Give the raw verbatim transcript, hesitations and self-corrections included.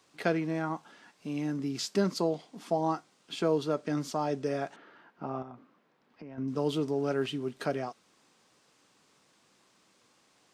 cutting out, and the stencil font shows up inside that, uh, and those are the letters you would cut out.